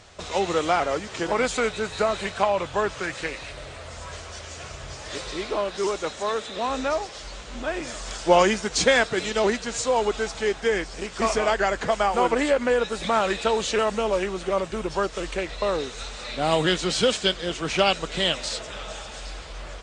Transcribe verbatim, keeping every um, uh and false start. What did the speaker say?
Over the ladder. Are you kidding? Oh, this is this dunk he called a birthday cake. He gonna do it the first one though? Man. Well, he's the champ, and you know he just saw what this kid did. He, he said, "I got to come out." No, with but it. He had made up his mind. He told Cheryl Miller he was gonna do the birthday cake first. Now his assistant is Rashad McCants.